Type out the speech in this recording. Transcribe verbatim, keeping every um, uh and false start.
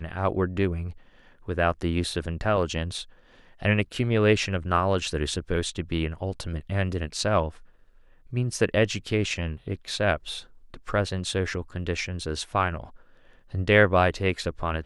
outward doing without the use of intelligence, and an accumulation of knowledge that is supposed to be an ultimate end in itself, means that education accepts the present social conditions as final, and thereby takes upon it